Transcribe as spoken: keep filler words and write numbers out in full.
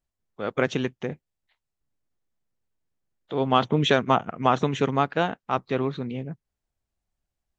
प्रचलित थे। तो मासूम शर्मा, मासूम शर्मा का आप जरूर सुनिएगा।